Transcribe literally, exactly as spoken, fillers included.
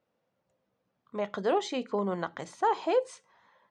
ما يقدروش يكونوا ناقص صح حيت